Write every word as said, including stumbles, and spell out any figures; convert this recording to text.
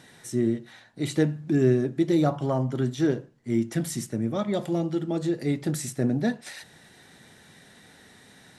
İşte e, bir de yapılandırıcı eğitim sistemi var. Yapılandırmacı eğitim sisteminde